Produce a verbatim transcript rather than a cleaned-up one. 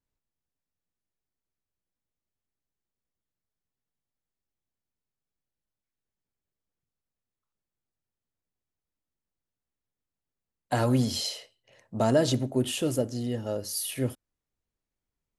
Ah oui, bah là j'ai beaucoup de choses à dire euh, sur